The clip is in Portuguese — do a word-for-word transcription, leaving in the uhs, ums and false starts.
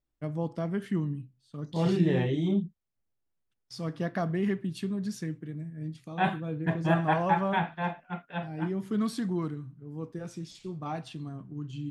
pra voltar a ver filme. Só Olha que, aí. só que acabei repetindo o de sempre, né? A gente fala que vai ver coisa nova, aí eu fui no seguro. Eu voltei a assistir o Batman, o de